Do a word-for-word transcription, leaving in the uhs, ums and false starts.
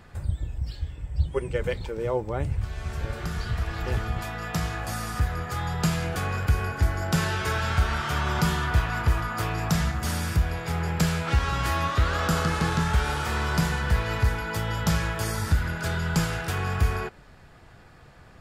Wouldn't go back to the old way. So, yeah.